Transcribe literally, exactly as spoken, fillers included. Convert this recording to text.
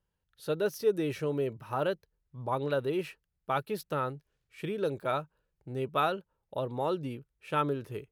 सदस्य देशों में भारत, बांग्लादेश, पाकिस्तान, श्रीलंका, नेपाल और मालदीव शामिल थे।